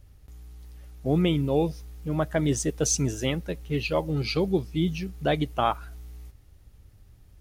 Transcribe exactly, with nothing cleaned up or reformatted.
Homem novo em uma camiseta cinzenta que joga um jogo vídeo da guitarra.